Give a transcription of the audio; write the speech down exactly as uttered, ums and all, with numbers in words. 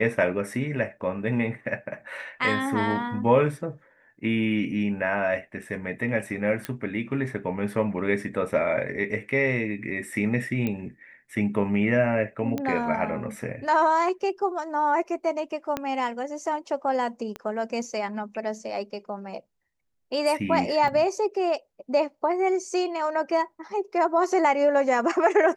es algo así, la esconden en, en su Ajá. bolso y, y nada, este, se meten al cine a ver su película y se comen su hamburguesa y todo. O sea, e- es que eh, cine sin, sin comida es como que raro, no No, sé. no, es que como, no, es que tenéis que comer algo, ese sea un chocolatico, lo que sea, no, pero sí hay que comer. Y después, Sí, y a sí. veces que después del cine uno queda, ay, ¿qué vamos a hacer? Ariel lo llama, pero no